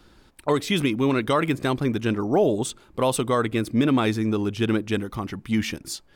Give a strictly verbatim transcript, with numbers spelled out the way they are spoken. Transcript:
or excuse me, we want to guard against downplaying the gender roles, but also guard against minimizing the legitimate gender contributions.